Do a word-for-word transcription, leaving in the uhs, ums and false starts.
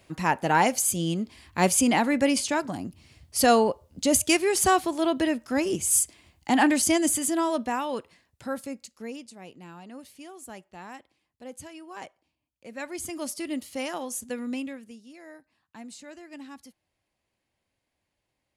Pat, that I've seen, I've seen everybody struggling. So just give yourself a little bit of grace and understand this isn't all about perfect grades right now. I know it feels like that, but I tell you what, if every single student fails the remainder of the year, I'm sure they're going to have to